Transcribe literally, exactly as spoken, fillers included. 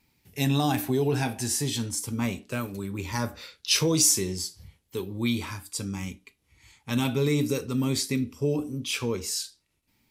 In life, we all have decisions to make, don't we? We have choices that we have to make. And I believe that the most important choice